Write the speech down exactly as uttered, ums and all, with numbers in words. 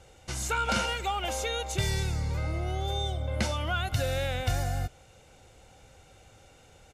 Somebody gonna shoot you.